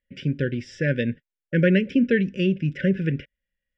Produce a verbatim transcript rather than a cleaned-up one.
nineteen thirty-seven, and by nineteen thirty-eight, the type of intelligence